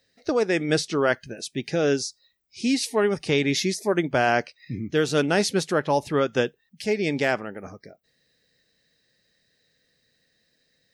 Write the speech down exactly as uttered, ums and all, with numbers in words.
The way they misdirect this, because he's flirting with Katie, she's flirting back. Mm-hmm. There's a nice misdirect all through it that Katie and Gavin are going to hook up.